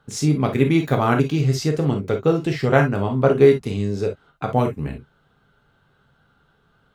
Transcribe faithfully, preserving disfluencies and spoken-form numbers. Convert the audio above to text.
C مغربی command كہِ حیثیت منتقل تہٕ شُراہ نومبر گٔیہِ تِہنٛز اپوائنٹمنٹ۔